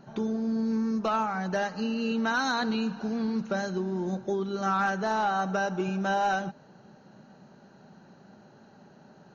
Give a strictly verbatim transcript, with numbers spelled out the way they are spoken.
بعد إيمانكم فذوقوا العذاب بما